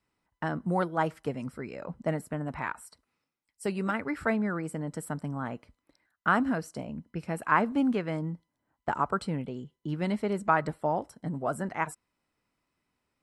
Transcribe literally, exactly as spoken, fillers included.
um, more life-giving for you than it's been in the past. So you might reframe your reason into something like, I'm hosting because I've been given the opportunity, even if it is by default and wasn't asked.